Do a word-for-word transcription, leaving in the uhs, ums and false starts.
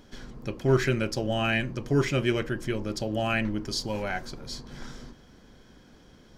the portion that's aligned, the portion of the electric field that's aligned with the slow axis.